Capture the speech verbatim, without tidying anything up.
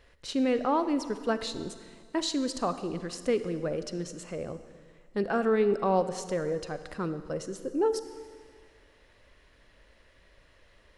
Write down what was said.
She made all these reflections as she was talking in her stately way to Missus Hale, and uttering all the stereotyped commonplaces that most